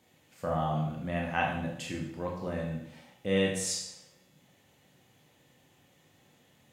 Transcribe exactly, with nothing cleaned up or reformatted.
from Manhattan to Brooklyn. It's